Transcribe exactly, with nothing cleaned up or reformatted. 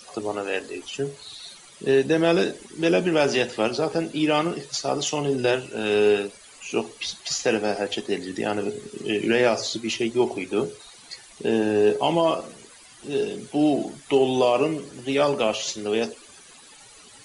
bana verdiyi üçün. E, deməli, belə bir vəziyyət var. Zaten İranın iqtisadı son illər e, çox pis, pis tərəfə hərəkət edirdi. Yəni, e, ürək açıcı bir şey yox idi. E, amma e, bu dolların real qarşısında və ya